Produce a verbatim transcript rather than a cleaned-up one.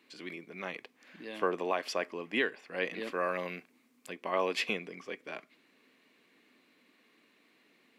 we need the night yeah. for the life cycle of the earth, right? And yep. for our own like biology and things like that.